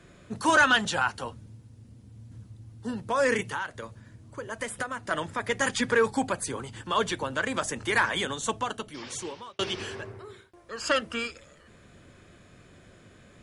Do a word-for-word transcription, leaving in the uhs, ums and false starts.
Ancora mangiato. Un po' in ritardo. Quella testa matta non fa che darci preoccupazioni. Ma oggi quando arriva sentirà, io non sopporto più il suo modo di... Senti...